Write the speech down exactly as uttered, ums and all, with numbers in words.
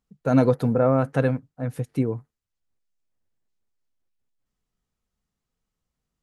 Están acostumbrados a estar en, en festivo.